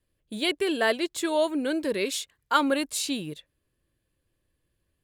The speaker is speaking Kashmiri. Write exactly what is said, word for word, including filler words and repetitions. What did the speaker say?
ییٚتہِ لَلہِ چوو نُندٕ ریش امرؠت شیٖر۔